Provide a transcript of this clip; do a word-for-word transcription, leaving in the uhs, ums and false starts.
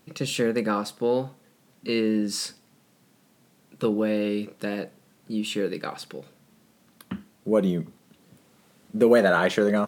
to share the gospel is the way that you share the gospel. What do you... The way that I share the gospel?